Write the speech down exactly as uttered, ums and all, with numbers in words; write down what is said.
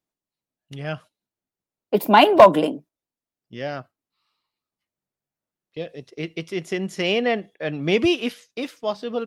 Yeah. It's mind-boggling. Yeah. Yeah, it, it, it it's insane, and and maybe if if possible,